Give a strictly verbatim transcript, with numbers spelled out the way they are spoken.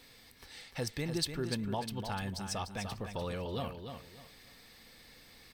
has been disproven multiple times in SoftBank's portfolio alone.